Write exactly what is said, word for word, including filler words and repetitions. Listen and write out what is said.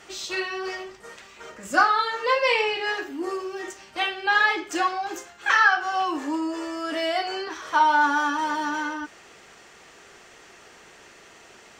should, 'cause I'm made of wood and I don't have a wooden heart.